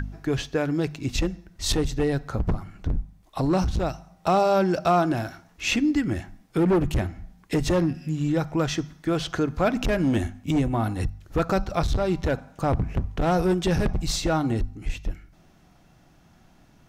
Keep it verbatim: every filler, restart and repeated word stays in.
göstermek için secdeye kapandı. Allah da al-ane, şimdi mi, ölürken, ecel yaklaşıp göz kırparken mi iman et? Fakat asayte kabl, daha önce hep isyan etmiştin.